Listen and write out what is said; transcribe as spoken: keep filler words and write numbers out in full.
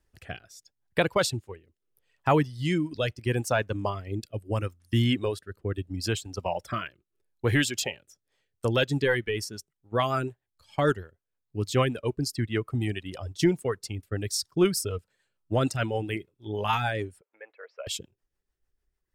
Cast. Got a question for you. How would you like to get inside the mind of one of the most recorded musicians of all time? Well, here's your chance. The legendary bassist Ron Carter will join the Open Studio community on June fourteenth for an exclusive, one-time only live Minter session.